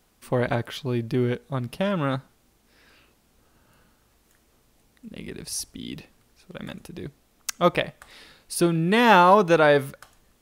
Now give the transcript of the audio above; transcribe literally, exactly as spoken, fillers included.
before I actually do it on camera. Negative speed is what I meant to do. Okay, so now that I've